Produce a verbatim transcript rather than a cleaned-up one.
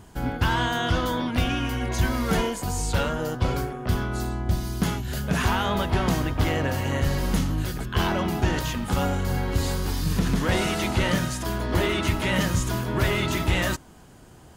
I don't need to raise the suburbs, but how am I gonna get ahead if I don't bitch and fuss and rage against, rage against, rage against